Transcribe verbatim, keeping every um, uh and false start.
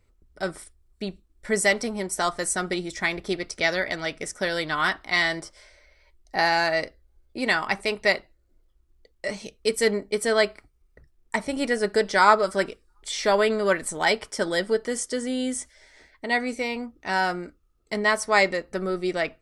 of be presenting himself as somebody who's trying to keep it together and like is clearly not. And uh you know, I think that it's a it's a like I think he does a good job of like showing what it's like to live with this disease and everything. Um, and that's why the, the movie like